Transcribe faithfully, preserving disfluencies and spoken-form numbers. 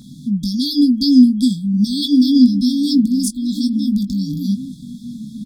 ದನ ನುಗ್ಗಿ ನುಗ್ಗಿ ನಾನ್ ನನ್ ಮೊಬೈಲ್ನ ಬ್ಲೂಸ್ ಹಾಗೆ ಮಾಡ್ಬಿಟ್ರೆ